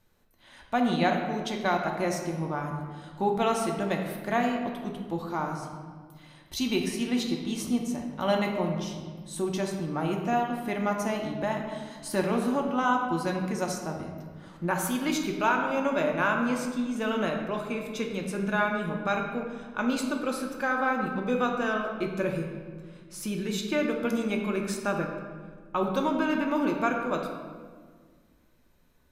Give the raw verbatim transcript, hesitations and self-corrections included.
Paní Jarku čeká také stěhování. Koupila si domek v kraji, odkud pochází. Příběh sídliště Písnice ale nekončí. Současný majitel, firma C I B, se rozhodla pozemky zastavět. Na sídlišti plánuje nové náměstí, zelené plochy, včetně centrálního parku a místo pro setkávání obyvatel i trhy. Sídliště doplní několik staveb. Automobily by mohly parkovat